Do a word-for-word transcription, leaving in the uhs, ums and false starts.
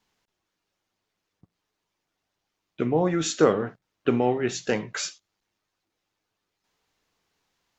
The more you stir, the more it stinks.